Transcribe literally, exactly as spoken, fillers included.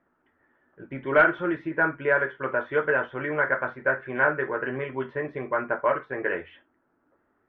El titular sol·licita ampliar l'explotació per assolir una capacitat final de quatre mil vuit-cents cinquanta porcs d'engreix.